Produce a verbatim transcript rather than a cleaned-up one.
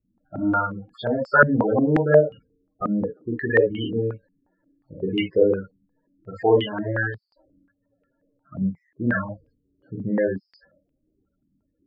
Um, kind of starting to win a little bit. Um, who could have beaten to beat the, the forty-niners? Um, you know, there's